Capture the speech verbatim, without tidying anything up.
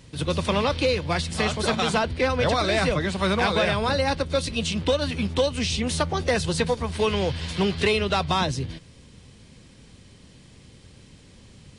Isso que eu tô falando, ok, eu acho que você é responsabilizado porque realmente é um alerta, alguém está fazendo um Agora alerta. é um alerta porque é o seguinte, em, todas, em todos os times isso acontece. Se você for, for no, num treino da base,